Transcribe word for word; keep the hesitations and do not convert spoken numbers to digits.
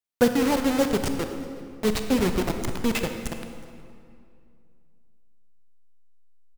but he had religious beliefs which aided the executions.